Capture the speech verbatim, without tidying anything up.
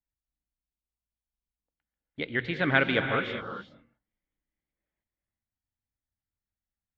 Yeah, you're teaching them how to be a person.